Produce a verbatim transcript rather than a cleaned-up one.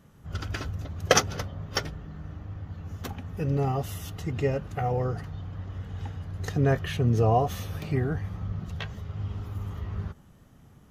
enough to get our connections off here.